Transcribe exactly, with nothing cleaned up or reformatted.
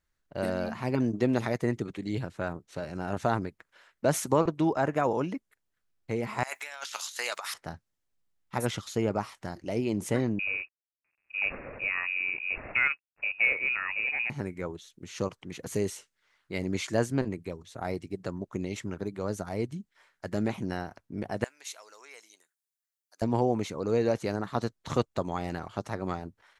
آه، حاجه من ضمن الحاجات اللي انت بتقوليها، فاهم؟ فانا انا فاهمك. بس برضو ارجع واقول لك، هي حاجه شخصيه بحته، حاجه شخصيه بحته لاي انسان. احنا نتجوز مش شرط، مش اساسي. يعني مش لازم نتجوز، عادي جدا ممكن نعيش من غير الجواز عادي. ادام احنا ادام مش اولويه لينا، ادام هو مش اولويه دلوقتي. يعني انا حاطط خطه معينه او حاطط حاجه معينه،